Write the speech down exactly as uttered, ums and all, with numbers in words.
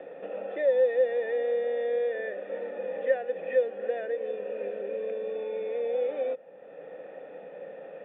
Gelip gözlerim